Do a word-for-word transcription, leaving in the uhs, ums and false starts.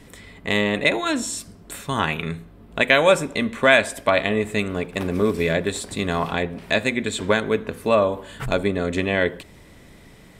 And it was fine. Like, I wasn't impressed by anything, like, in the movie. I just, you know, I, I think it just went with the flow of, you know, generic